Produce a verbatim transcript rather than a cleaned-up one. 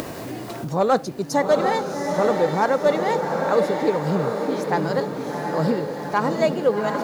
भल चिकित्सा करेंगे भल व्यवहार करेंगे आउ से स्थान रही रोगी मैंने